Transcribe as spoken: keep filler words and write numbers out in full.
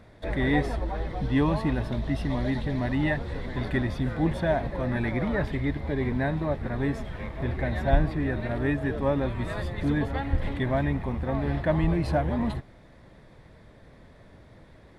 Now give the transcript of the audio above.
Que es Dios y la Santísima Virgen María el que les impulsa con alegría a seguir peregrinando a través del cansancio y a través de todas las vicisitudes que van encontrando en el camino, y sabemos